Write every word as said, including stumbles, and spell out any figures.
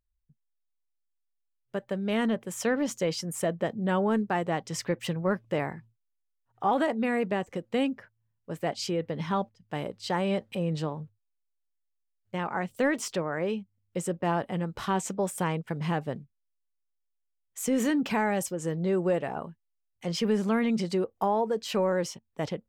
But the man at the service station said that no one by that description worked there. All that Mary Beth could think was that she had been helped by a giant angel. Now, our third story is about an impossible sign from heaven. Susan Karras was a new widow, and she was learning to do all the chores that had